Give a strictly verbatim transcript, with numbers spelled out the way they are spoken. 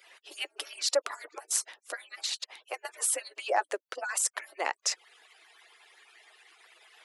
He engaged apartments furnished in the vicinity of the Place Garnett.